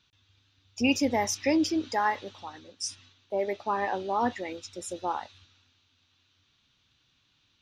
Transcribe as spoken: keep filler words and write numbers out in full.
Due to their stringent diet requirements, they require a large range to survive.